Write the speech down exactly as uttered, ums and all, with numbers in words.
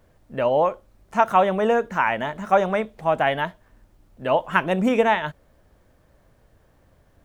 เดี๋ยวถ้าเขายังไม่เลิกถ่ายนะถ้าเขายังไม่พอใจนะเดี๋ยวหักเงินพี่ก็ได้อะ